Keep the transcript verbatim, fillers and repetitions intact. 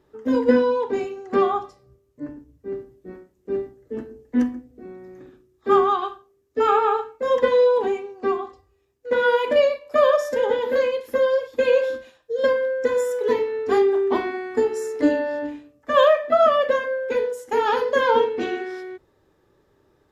Going out. Ha, ha, going out. Maggie koste heet voor ich. Lukt es glitt en onkus ich. Kijk maar dat in stellen ich.